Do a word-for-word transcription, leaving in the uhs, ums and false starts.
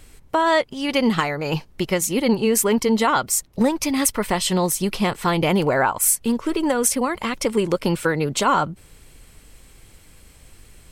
But you didn't hire me because you didn't use LinkedIn Jobs. LinkedIn has professionals you can't find anywhere else, including those who aren't actively looking for a new job,